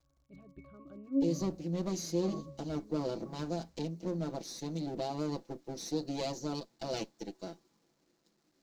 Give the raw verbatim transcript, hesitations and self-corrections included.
És el primer vaixell en el qual l'Armada empra una versió millorada de propulsió dièsel elèctrica.